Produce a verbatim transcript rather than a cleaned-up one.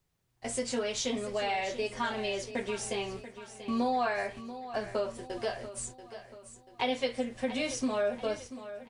a situation, a situation where the economy is producing more of both of the goods. And if it could produce more of both